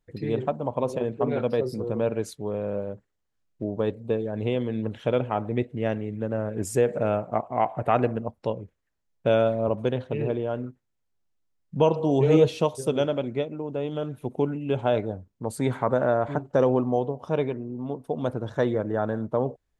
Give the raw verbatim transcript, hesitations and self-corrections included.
أكيد. لحد ما خلاص يعني الحمد ربنا لله بقيت يحفظها. متمرس و... وبقيت ده- يعني هي من من خلالها علمتني يعني ان انا ازاي ابقى أ- أ- اتعلم من اخطائي. فربنا يخليها لي أكيد. يعني. برضه يا هي رب يا الشخص اللي رب. انا بلجأ له دايما في كل حاجه، نصيحه بقى مم. حتى لو الموضوع خارج الم... فوق ما تتخيل. يعني انت